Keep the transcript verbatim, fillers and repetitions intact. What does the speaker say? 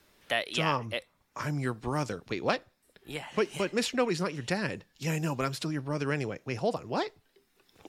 That yeah. Dom, it, I'm your brother. Wait, what? Yeah. Wait, but Mister Nobody's not your dad. Yeah, I know, but I'm still your brother anyway. Wait, hold on. What?